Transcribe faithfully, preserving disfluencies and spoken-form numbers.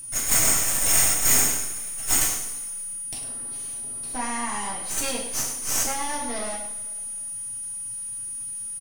five, six, seven.